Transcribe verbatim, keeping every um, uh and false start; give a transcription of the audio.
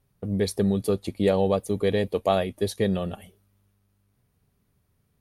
Beste multzo txikiago batzuk ere topa daitezke nonahi.